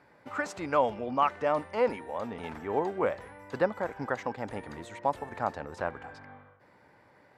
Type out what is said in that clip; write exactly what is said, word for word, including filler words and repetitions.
Kristi Noem will knock down anyone in your way. The Democratic Congressional Campaign Committee is responsible for the content of this advertising.